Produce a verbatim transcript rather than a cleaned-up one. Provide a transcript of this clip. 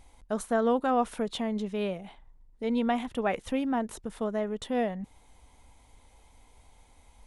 else they'll all go off for a change of air. Then you may have to wait three months before they return.